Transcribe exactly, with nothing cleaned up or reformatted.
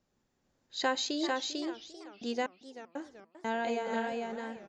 Shashi, Shashi, Dira, Narayana, Narayana.